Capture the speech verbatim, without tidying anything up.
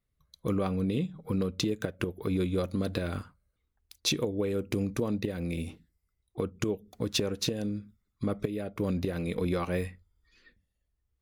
Olwango ni onongo tye ka tuk oyot mada ci oweyo tung twon dyangi otuk ocito cen ma pe ya twon dyangi oyoke.